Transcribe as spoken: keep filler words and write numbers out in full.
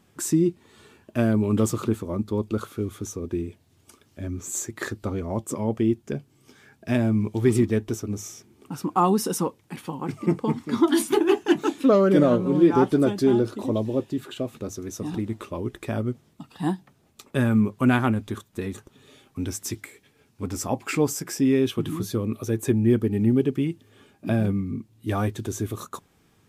gewesen, ähm, und also ein bisschen verantwortlich für, für so die ähm, Sekretariatsarbeiten. Ähm, und wie sie dort so ein... Also alles so erfahren im Podcast. Genau, und wir haben dort natürlich kollaborativ geschafft, also wie so eine ja. kleine Cloud gegeben. Okay. Ähm, und dann habe ich natürlich gedacht, und das Zeug, wo das abgeschlossen war, wo die Fusion, also jetzt im Neu bin ich nicht mehr dabei, ähm, ja, ich tue das einfach